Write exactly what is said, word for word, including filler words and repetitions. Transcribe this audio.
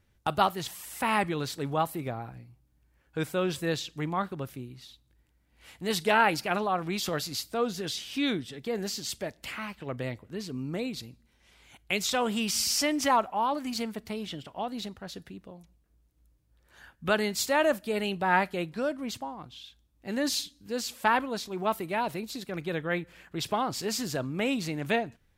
about this fabulously wealthy guy who throws this remarkable feast. And this guy, he's got a lot of resources. He throws this huge, again, this is a spectacular banquet. This is amazing. And so he sends out all of these invitations to all these impressive people. But instead of getting back a good response, and this, this fabulously wealthy guy thinks he's going to get a great response. This is an amazing event.